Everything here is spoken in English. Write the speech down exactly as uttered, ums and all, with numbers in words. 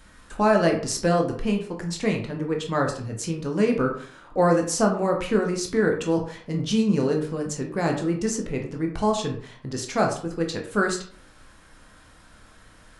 Twilight dispelled the painful constraint under which Marston had seemed to labour, or that some more purely spiritual and genial influence had gradually dissipated the repulsion and distrust with which at first